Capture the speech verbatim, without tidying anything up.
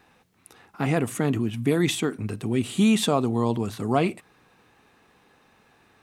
I had a friend who was very certain that the way he saw the world was the right